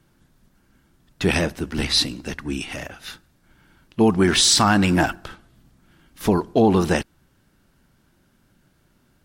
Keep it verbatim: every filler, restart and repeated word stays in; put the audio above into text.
to have the blessing that we have. Lord, we're signing up for all of that.